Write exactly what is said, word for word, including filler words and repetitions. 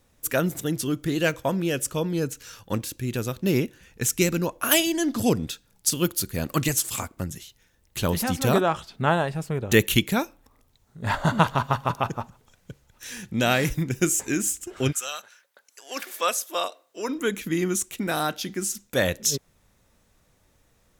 ganz dringend zurück, Peter, komm jetzt, komm jetzt. Und Peter sagt, nee, es gäbe nur einen Grund, zurückzukehren. Und jetzt fragt man sich, Klaus ich Dieter? Ich hab's mir gedacht. Nein, nein, ich hab's mir gedacht. Der Kicker? Nein, es ist unser unfassbar unbequemes, knatschiges Bett.